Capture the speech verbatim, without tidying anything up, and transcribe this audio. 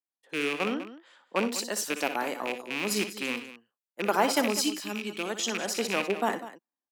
hören und es wird dabei auch um Musik gehen. Im Bereich der Musik haben die Deutschen im östlichen Europa